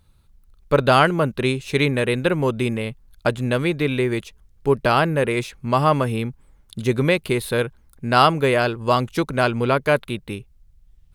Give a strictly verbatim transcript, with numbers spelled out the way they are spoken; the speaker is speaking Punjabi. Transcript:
ਪ੍ਰਧਾਨ ਮੰਤਰੀ ਸ਼੍ਰੀ ਨਰੇਂਦਰ ਮੋਦੀ ਨੇ ਅੱਜ ਨਵੀਂ ਦਿੱਲੀ ਵਿੱਚ ਭੂਟਾਨ ਨਰੇਸ਼ ਮਹਾਮਹਿਮ ਜਿਗਮੇ ਖੇਸਰ ਨਾਮਗਯਾਲ ਵਾਂਗਚੁਕ ਨਾਲ ਮੁਲਾਕਾਤ ਕੀਤੀ।